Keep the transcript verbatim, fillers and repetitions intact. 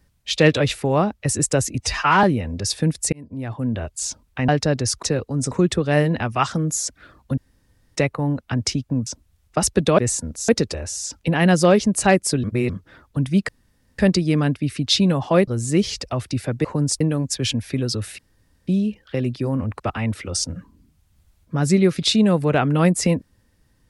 Stellt euch vor, es ist das Italien des fünfzehnten Jahrhunderts, ein Alter des unseres kulturellen Erwachens und Entdeckung antiken. Was bedeutet es, in einer solchen Zeit zu leben? Und wie könnte jemand wie Ficino heute Sicht auf die Verbindung zwischen Philosophie, Religion und beeinflussen? Marsilio Ficino wurde am neunzehnten